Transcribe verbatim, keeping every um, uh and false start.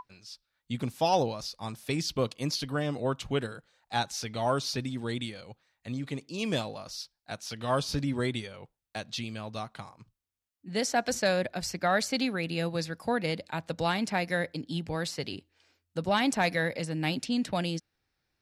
You can follow us on Facebook, Instagram, or Twitter at Cigar City Radio, and you can email us at cigar city radio at gmail dot com. This episode of Cigar City Radio was recorded at the Blind Tiger in Ybor City. The Blind Tiger is a nineteen twenties